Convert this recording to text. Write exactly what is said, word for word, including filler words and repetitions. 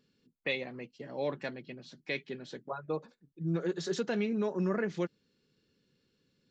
pégame, que ahórcame, que no sé qué, que no sé cuándo. No, eso eso también no, no refuerza